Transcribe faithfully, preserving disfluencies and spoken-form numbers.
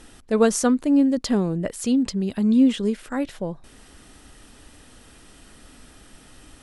There was something in the tone that seemed to me unusually frightful.